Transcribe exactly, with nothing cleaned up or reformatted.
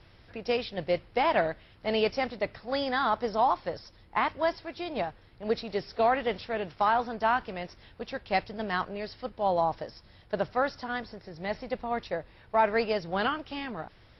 reputation a bit better than he attempted to clean up his office at West Virginia, in which he discarded and shredded files and documents which are kept in the Mountaineers football office. For the first time since his messy departure, Rodriguez went on camera